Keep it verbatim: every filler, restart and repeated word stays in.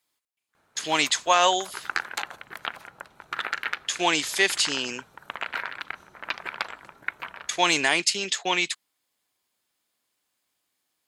twenty twelve, twenty fifteen, twenty nineteen, twenty twenty.